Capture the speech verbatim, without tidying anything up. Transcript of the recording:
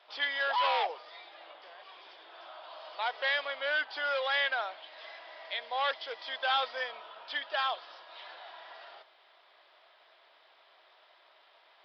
two years old. My family moved to Atlanta in March of two thousand.